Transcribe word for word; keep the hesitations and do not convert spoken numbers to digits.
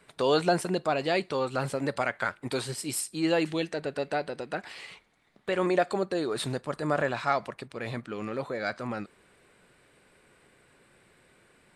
Todos lanzan de para allá y todos lanzan de para acá. Entonces es ida y vuelta, ta, ta, ta, ta, ta, ta. Pero mira, como te digo, es un deporte más relajado porque, por ejemplo, uno lo juega tomando